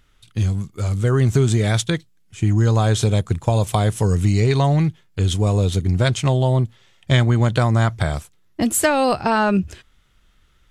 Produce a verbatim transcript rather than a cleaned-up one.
you know, uh, very enthusiastic. She realized that I could qualify for a V A loan as well as a conventional loan, and we went down that path. And so um,